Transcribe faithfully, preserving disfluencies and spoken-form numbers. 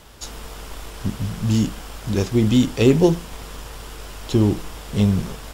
be that we be able to in